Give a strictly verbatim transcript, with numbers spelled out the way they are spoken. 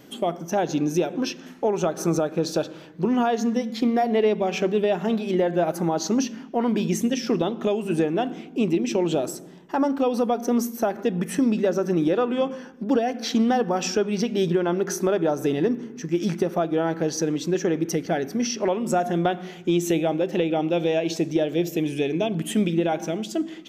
farklı tercihinizi yapmış olacaksınız arkadaşlar. Bunun haricinde kimler nereye başvurabilir veya hangi illerde atama açılmış onun bilgisini de şuradan kılavuz üzerinden indirmiş olacağız. Hemen kılavuza baktığımız takdirde bütün bilgiler zaten yer alıyor. Buraya kimler başvurabilecekle ilgili önemli kısımlara biraz değinelim. Çünkü ilk defa gören arkadaşlarım için de şöyle bir tekrar etmiş olalım. Zaten ben Instagram'da, Telegram'da veya işte diğer web sitemiz üzerinden bütün bilgileri aktarmıştım.